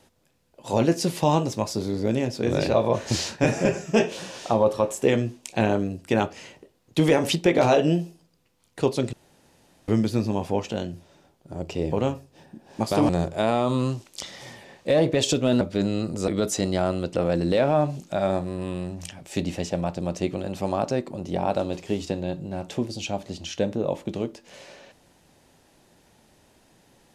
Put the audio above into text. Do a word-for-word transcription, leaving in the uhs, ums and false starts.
Rolle zu fahren. Das machst du sowieso nicht, das weiß Nein. ich, aber, aber trotzdem, ähm, genau. Du, wir haben Feedback erhalten, kurz und knapp. Wir müssen uns nochmal vorstellen. Okay. Oder? Machst du mal? Ähm, Erik Bestüttmann, ich bin seit über zehn Jahren mittlerweile Lehrer ähm, für die Fächer Mathematik und Informatik. Und ja, damit kriege ich den naturwissenschaftlichen Stempel aufgedrückt.